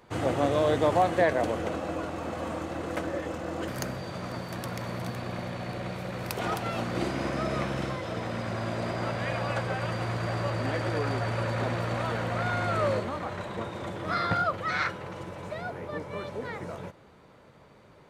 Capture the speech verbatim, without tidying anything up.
Pues no voy con terra, por favor.